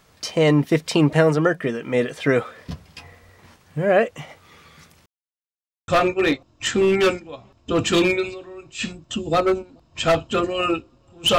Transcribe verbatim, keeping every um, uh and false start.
ten, fifteen pounds of mercury that made it through. Alright. 강군의 측면과 또 정면으로는 침투하는 작전을 구사